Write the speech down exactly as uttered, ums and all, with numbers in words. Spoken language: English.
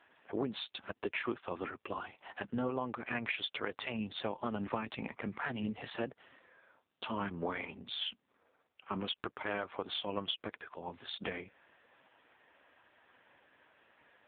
I winced at the truth of the reply, and no longer anxious to retain so uninviting a companion, he said, "Time wanes. I must prepare for the solemn spectacle of this day."